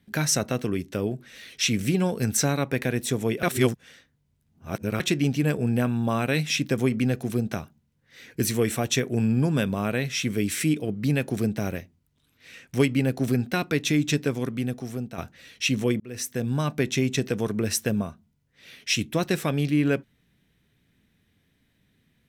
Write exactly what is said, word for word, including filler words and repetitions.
casa tatălui tău și vino în țara pe care ți-o voi face din tine un neam mare și te voi binecuvânta. Îți voi face un nume mare și vei fi o binecuvântare. Voi binecuvânta pe cei ce te vor binecuvânta și voi blestema pe cei ce te vor blestema. Și toate familiile